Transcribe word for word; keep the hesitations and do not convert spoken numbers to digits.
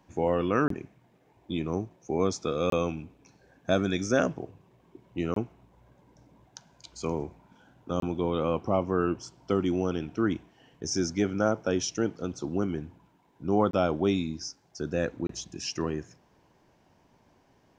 for our learning, you know, for us to um, have an example, you know. So now I'm going to go to uh, Proverbs thirty-one and three. It says, give not thy strength unto women, nor thy ways to that which destroyeth.